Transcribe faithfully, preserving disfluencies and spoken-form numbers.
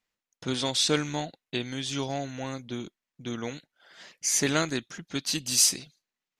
Pesant seulement et mesurant moins de de long, c'est l'un des plus petits dicées.